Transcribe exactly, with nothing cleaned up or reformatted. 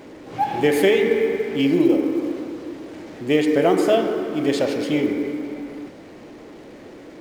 de fe y duda, de esperanza y desasosiego,